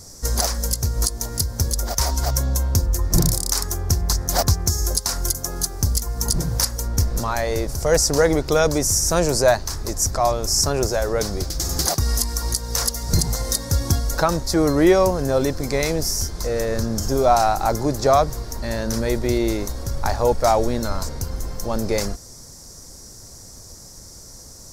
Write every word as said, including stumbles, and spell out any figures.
My first rugby club is São José. It's called São José Rugby. Come to Rio in the Olympic Games and do a, a good job, and maybe I hope I win a, one game.